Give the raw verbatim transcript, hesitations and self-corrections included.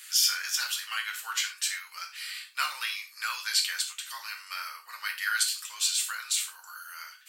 It's, uh, it's absolutely my good fortune to uh, not only know this guest, but to call him uh, one of my dearest and closest friends for uh,